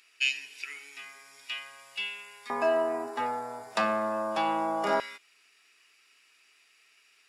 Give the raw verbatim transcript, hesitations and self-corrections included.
through.